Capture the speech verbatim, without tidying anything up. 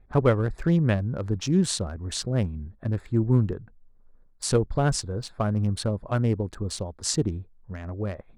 However, three men of the Jews' side were slain, and a few wounded. So Placidus, finding himself unable to assault the city, ran away.